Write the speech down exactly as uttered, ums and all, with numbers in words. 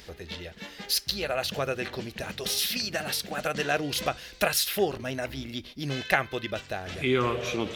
strategia. Schiera la squadra del comitato, sfida la squadra della ruspa, trasforma i navigli in un campo di battaglia. Io sono